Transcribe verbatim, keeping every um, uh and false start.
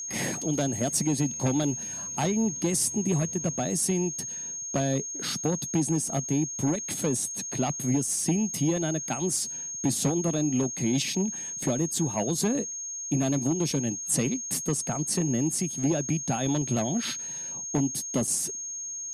und ein herzliches Willkommen allen Gästen, die heute dabei sind bei Sportbusiness Punkt at Breakfast Club. Wir sind hier in einer ganz besonderen Location für alle zu Hause in einem wunderschönen Zelt. Das Ganze nennt sich V I P Diamond Lounge und das